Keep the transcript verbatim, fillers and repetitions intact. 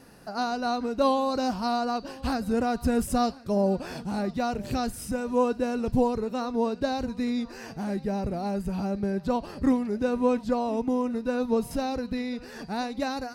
علم دار حرم حضرت سقا، اگر خسته و دل پر غم و دردی، اگر از همه جا رونده و جا مونده و سردی، اگر